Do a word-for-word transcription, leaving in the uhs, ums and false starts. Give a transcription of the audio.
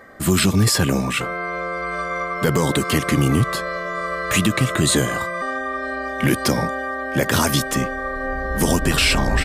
Vos journées s'allongent. D'abord de quelques minutes, puis de quelques heures. Le temps, la gravité, vos repères changent.